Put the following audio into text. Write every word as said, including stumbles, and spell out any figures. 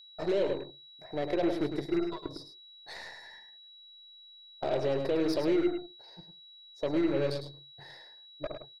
أهلين. احنا كده مش متفقين خالص. آه، زملكاوي صميم. صميم يا باشا.